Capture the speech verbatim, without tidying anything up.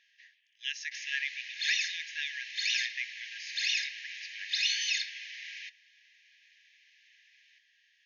Less exciting than the White Sox that were in the lead, I think, for this prospect.